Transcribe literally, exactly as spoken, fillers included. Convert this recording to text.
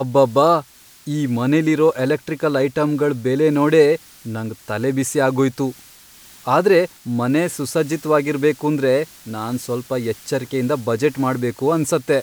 ಅಬ್ಬಬ್ಬಾ! ಈ ಮನೆಲಿರೋ ಎಲೆಕ್ಟ್ರಿಕಲ್ ಐಟಮ್ಗಳ್ ಬೆಲೆ ನೋಡೇ ನಂಗ್ ತಲೆಬಿಸಿ ಆಗೋಯ್ತು. ಆದ್ರೆ ಮನೆ ಸುಸಜ್ಜಿತ್ವಾಗಿರ್ಬೇಕೂಂದ್ರೆ ನಾನ್ ಸ್ವಲ್ಪ ಎಚ್ಚರ್ಕೆಯಿಂದ ಬಜೆಟ್ ಮಾಡ್ಬೇಕು ಅನ್ಸತ್ತೆ.